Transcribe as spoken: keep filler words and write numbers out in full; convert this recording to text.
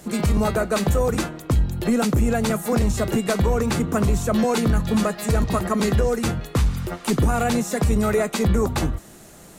Nikimwaga mtori bila mpira nyavuni, nishapiga goli nikipandisha mori na kumbatia mpaka midori. Kipara nisha kinyorea kiduku,